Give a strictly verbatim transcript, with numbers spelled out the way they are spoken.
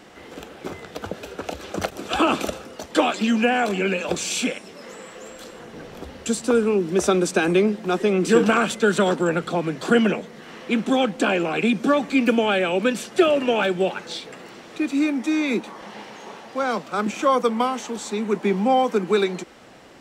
Ha! Got you now, you little shit! Just a little misunderstanding, nothing to... Your master's harboring a common criminal. In broad daylight, he broke into my home and stole my watch. Did he indeed? Well, I'm sure the Marshalsea would be more than willing to...